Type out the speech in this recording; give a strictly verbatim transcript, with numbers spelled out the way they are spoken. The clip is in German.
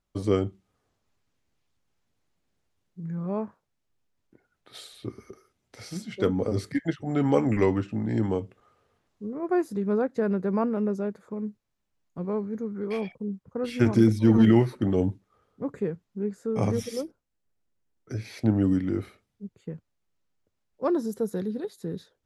sein. Ja. Das, äh, das ist nicht der Mann. Es geht nicht um den Mann, glaube ich, um den Ehemann. Ja, weiß ich nicht. Man sagt ja, ne, der Mann an der Seite von. Aber wie du, ja, kann, kann Ich natürlich hätte machen. jetzt Jogi Löw genommen. Okay, legst du Ah, Jogi Löw? ich nehme Jogi Löw. Okay. Und es ist tatsächlich richtig.